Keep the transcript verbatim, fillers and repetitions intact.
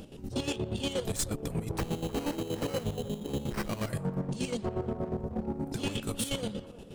Yeah, yeah. Exactamente. Alright. Yeah. Te wake up soon.